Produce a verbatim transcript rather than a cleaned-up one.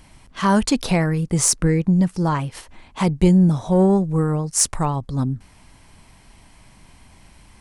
How to carry this burden of life had been the whole world's problem.